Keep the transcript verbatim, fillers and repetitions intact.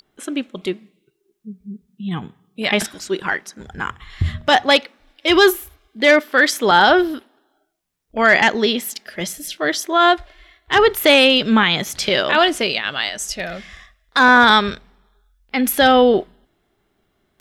some people do, you know, yeah. high school sweethearts and whatnot. But, like, it was their first love, or at least Chris's first love. I would say Maya's too. I would say, yeah, Maya's too. Um, and so